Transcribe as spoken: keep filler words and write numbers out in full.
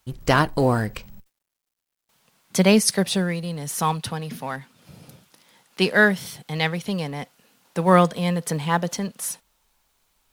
dot org. Today's scripture reading is Psalm twenty-four. The earth and everything in it, the world and its inhabitants,